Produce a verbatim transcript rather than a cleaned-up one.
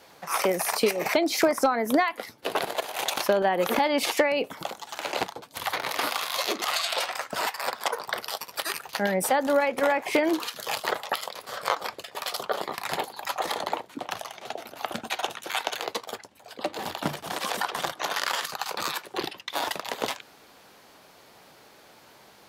His two pinch twists on his neck so that his head is straight. Turn his head the right direction.